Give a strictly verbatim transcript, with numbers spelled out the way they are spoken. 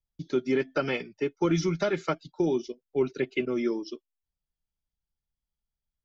direttamente può risultare faticoso oltre che noioso.